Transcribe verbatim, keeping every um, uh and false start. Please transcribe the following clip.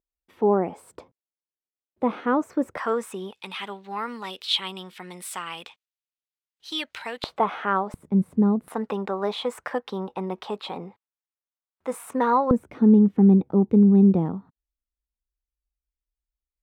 Forest. The house was cozy and had a warm light shining from inside. He approached the house and smelled something delicious cooking in the kitchen. The smell was coming from an open window.